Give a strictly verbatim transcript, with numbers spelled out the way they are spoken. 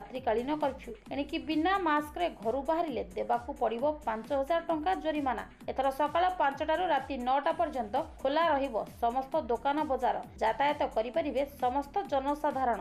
रात्रिकालीन कर्फ्यू एणिकी बिना मास्क रे घर बाहरिले देबाकू पड़िबो पांच हजार टंका जरिमाना। एथर सकाळ पांचटारू राति नौटा पर्यंत खोला रहिबो समस्त दुकान बजार, यातायात करि परिबे समस्त जनसाधारण।